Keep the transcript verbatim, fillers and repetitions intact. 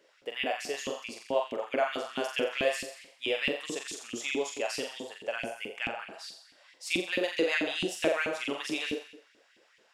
tener acceso anticipado a programas masterclass y eventos exclusivos que hacemos detrás de cámaras. Simplemente ve a mi Instagram, si no me sigues,